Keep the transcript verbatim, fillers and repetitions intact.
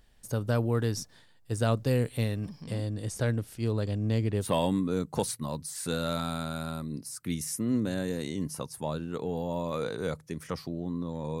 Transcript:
stuff. That word is is out there and mm-hmm. and it's starting to feel like a negative. Så om uh, kostnadsskvisen uh, med innsatsvarer og økt inflasjon og